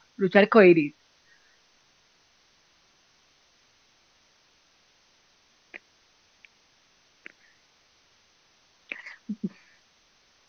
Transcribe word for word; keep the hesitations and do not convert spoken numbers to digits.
Lucha arcoíris.